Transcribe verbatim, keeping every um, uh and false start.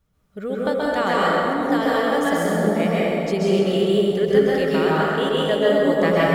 रूपक ताल उन तालों का समूह है जिनमें एक द्रुतम के बाद एक लघु होता है।